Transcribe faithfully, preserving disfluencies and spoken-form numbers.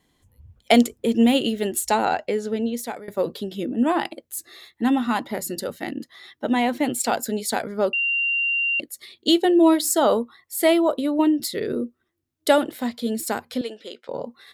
and it may even start is when you start revoking human rights. And I'm a hard person to offend, but my offense starts when you start revoking rights. Even more so, say what you want to. Don't fucking start killing people.